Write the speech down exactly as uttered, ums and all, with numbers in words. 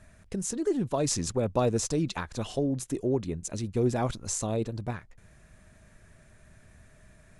Consider the devices whereby the stage actor holds the audience as he goes out at the side and back.